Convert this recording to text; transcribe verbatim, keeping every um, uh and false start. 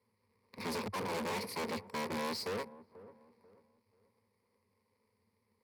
Diese kann man gleichzeitig Prognose